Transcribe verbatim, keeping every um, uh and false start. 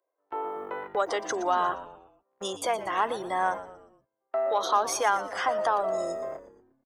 我的主啊，你在哪里呢？我好想看到你。